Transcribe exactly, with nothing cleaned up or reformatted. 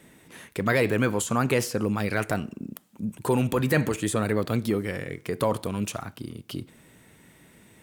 che magari per me possono anche esserlo, ma in realtà con un po' di tempo ci sono arrivato anch'io che, che torto non c'ha chi, chi,